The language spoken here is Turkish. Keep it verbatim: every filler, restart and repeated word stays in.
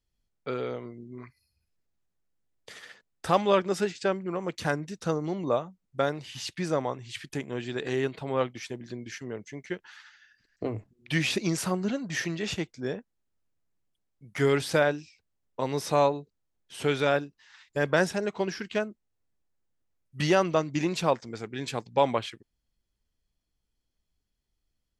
Eee, Tam olarak nasıl açıklayacağımı bilmiyorum ama kendi tanımımla ben hiçbir zaman hiçbir teknolojiyle A I'ın tam olarak düşünebildiğini düşünmüyorum. Çünkü Hı. düş insanların düşünce şekli görsel, anısal, sözel. Yani ben seninle konuşurken bir yandan bilinçaltı, mesela bilinçaltı bambaşka bir.